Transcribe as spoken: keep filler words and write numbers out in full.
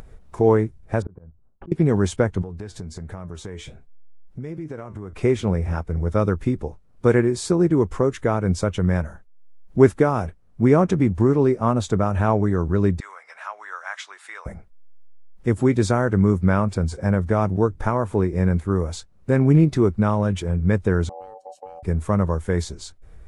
Coy, hesitant, keeping a respectable distance in conversation. Maybe that ought to occasionally happen with other people, but it is silly to approach God in such a manner. With God, we ought to be brutally honest about how we are really doing and how we are actually feeling. If we desire to move mountains and have God work powerfully in and through us, then we need to acknowledge and admit there is in front of our faces.